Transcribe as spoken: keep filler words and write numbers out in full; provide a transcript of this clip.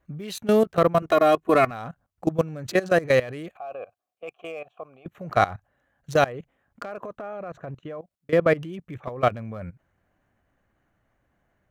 विष्णु धर्मान्तरा पुराणआ गुबुन मोनसे जायगायारि आरो एखे समनि फुंखा जाय कारक'टा राजखान्थियाव बेबायदि बिफाव लादोंमोन।